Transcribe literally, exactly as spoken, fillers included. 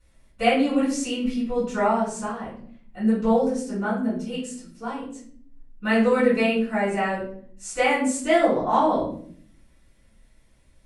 Then you would have seen people draw aside, and the boldest among them takes to flight. My Lord Yvain cries out, "Stand still, all!"